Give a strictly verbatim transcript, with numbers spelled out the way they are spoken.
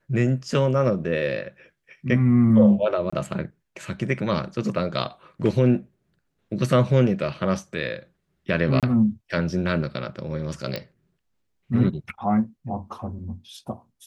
年長なので、うー結構ん。まだまださ、先で、まあ、ちょっとなんか、ご本、お子さん本人と話してやればうん。感じになるのかなと思いますかね。うん。うん。はい。わかりました。